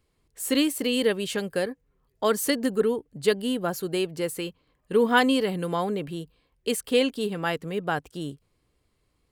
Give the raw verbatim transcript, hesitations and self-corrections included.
سری سری روی شنکر اور سدھ گرو جگی واسودیو جیسے روحانی رہنماؤں نے بھی اس کھیل کی حمایت میں بات کی۔